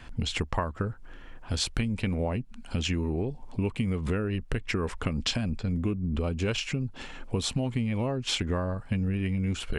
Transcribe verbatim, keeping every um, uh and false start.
Mister Parker has pink and white, as usual, looking the very picture of content and good digestion, was smoking a large cigar and reading a newspaper.